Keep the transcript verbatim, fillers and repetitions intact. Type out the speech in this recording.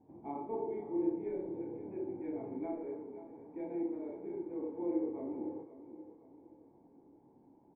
Αυτό που η πολιτεία σας επίτευξε και αναφυλάτε και να υπερασπίζεται ως κόρη οφθαλμού.